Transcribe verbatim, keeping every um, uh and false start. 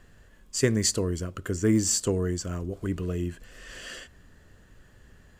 send these stories up, because these stories are what we believe